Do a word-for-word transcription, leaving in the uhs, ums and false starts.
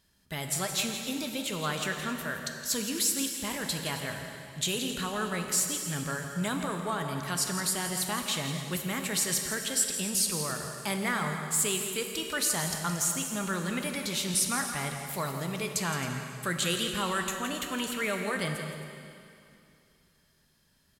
Beds let you individualize your comfort, so you sleep better together. J D Power ranks Sleep Number number one in customer satisfaction with mattresses purchased in-store. And now, save fifty percent on the Sleep Number Limited Edition Smart Bed for a limited time. For J D Power twenty twenty-three award and